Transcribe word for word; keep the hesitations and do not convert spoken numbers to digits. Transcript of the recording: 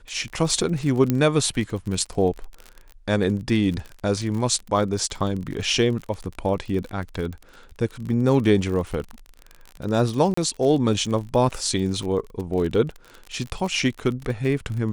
She trusted he would never speak of Miss Thorpe, and indeed, as he must by this time be ashamed of the part he had acted, there could be no danger of it. And as long as all mention of bath scenes were avoided, she thought she could behave to him